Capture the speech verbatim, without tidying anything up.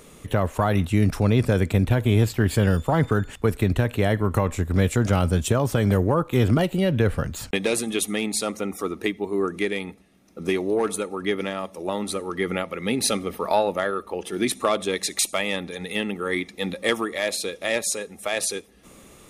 Friday, June twentieth at the Kentucky History Center in Frankfort with Kentucky Agriculture Commissioner Jonathan Schell saying their work is making a difference. It doesn't just mean something for the people who are getting the awards that we're giving out, the loans that we're giving out, but it means something for all of agriculture. These projects expand and integrate into every asset, asset and facet